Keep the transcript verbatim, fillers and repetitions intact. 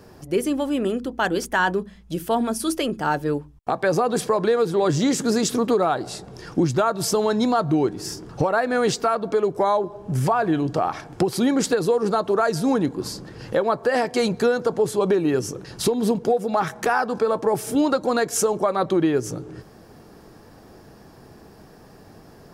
Desenvolvimento para o Estado de forma sustentável. Apesar dos problemas logísticos e estruturais, os dados são animadores. Roraima é um estado pelo qual vale lutar. Possuímos tesouros naturais únicos. É uma terra que encanta por sua beleza. Somos um povo marcado pela profunda conexão com a natureza.